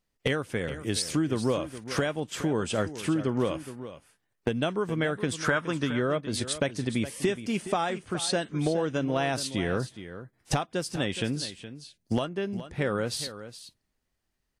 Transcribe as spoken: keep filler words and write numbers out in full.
Airfare is through the roof. Travel tours are through the roof. The number of Americans traveling to Europe is expected to be fifty-five percent more than last year. Top destinations, London, Paris,